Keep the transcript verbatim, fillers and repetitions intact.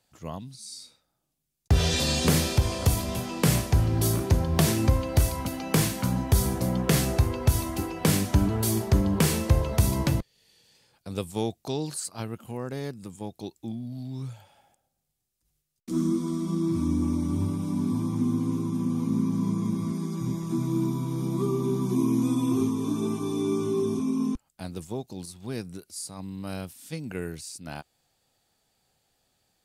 drums. And the vocals I recorded, the vocal ooh. And the vocals with some uh, finger snap.